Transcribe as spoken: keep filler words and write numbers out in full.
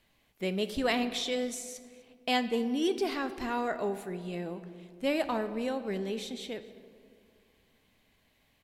They make you anxious, and they need to have power over you. They are real relationship